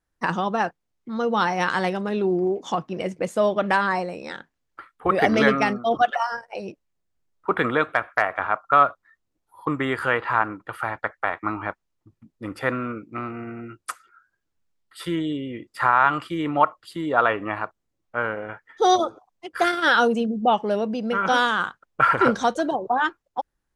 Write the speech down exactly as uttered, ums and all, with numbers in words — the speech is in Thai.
ค่ะเขาแบบไม่ไหวอะอะไรก็ไม่รู้ขอกินเอสเปรสโซ่ก็ได้อะไรเงี้ยพูหรือดถึงเรื่องอเมริกาโน่ก็ได้พูดถึงเรื่องแปลกๆอะครับก็คุณบีเคยทานกาแฟแปลกๆมั้งครับอย่างเช่นอืมขี้ช้างขี้มดขี้อะไรอย่างเงี้ยครับเออ คือไม่กล้าเอาจริงๆบอกเลยว่าบีมไม่กล้าถึงเขาจะบอกว่า